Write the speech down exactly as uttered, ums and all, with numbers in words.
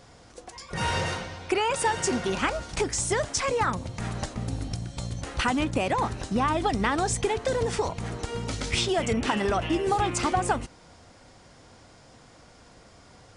그래서 준비한 특수 촬영. 바늘대로 얇은 나노스키를 뚫은 후 휘어진 바늘로 인모를 잡아서